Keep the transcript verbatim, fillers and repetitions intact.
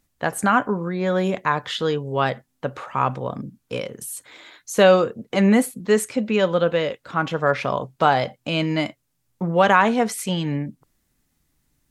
That's not really actually what the problem is. So, and this, this could be a little bit controversial, but in what I have seen